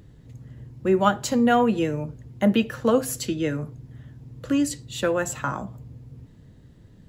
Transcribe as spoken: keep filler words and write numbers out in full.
We want to know you and be close to you. Please show us how.